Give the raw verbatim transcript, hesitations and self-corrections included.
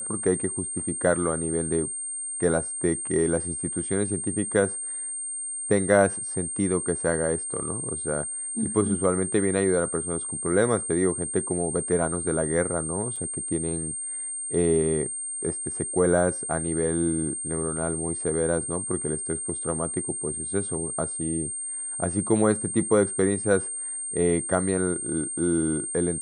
porque hay que justificarlo a nivel de que las, de que las instituciones científicas tengas sentido que se haga esto, ¿no? O sea, y pues Ujú. usualmente viene a ayudar a personas con problemas, te digo, gente como veteranos de la guerra, ¿no? O sea, que tienen eh, este, secuelas a nivel neuronal muy severas, ¿no? Porque el estrés postraumático, pues es eso, así, así como este tipo de experiencias eh, cambian el, el, el